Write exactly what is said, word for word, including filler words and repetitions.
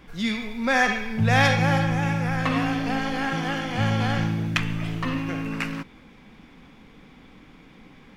Human land.